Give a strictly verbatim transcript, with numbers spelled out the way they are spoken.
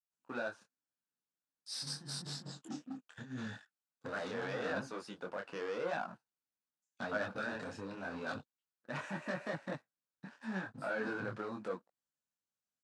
Películas. Para que vea, Sosito, para que vea. Hay más cosas que hacer en la vida. A ver, yo te le pregunto,